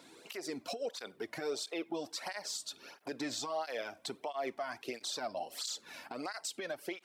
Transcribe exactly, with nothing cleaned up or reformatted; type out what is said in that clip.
is important because it will test the desire to buy back in sell-offs. And that's been a feature